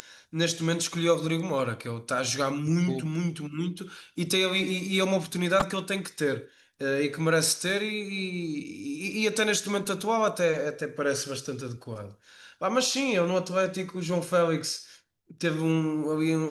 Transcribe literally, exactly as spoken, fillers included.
Neste momento escolhi o Rodrigo Moura, que ele está a jogar muito, Sim. muito, muito, e, tem ali, e, e é uma oportunidade que ele tem que ter, eh, e que merece ter, e, e- e até neste momento atual até, até parece bastante adequado. Ah, mas sim, eu no Atlético, o João Félix teve um, ali um,